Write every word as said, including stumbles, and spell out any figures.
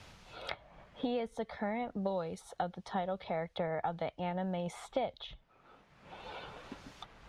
He is the current voice of the title character of the anime Stitch.